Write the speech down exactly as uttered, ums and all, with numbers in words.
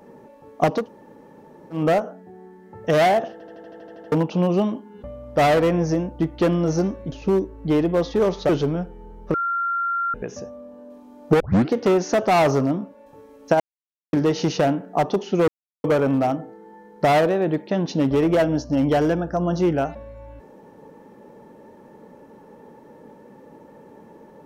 Atıf eğer konutunuzun, dairenizin, dükkanınızın su geri basıyorsa çözümü tepesi. Bu iki tesisat ağzının şekilde şişen atık su rögarından daire ve dükkan içine geri gelmesini engellemek amacıyla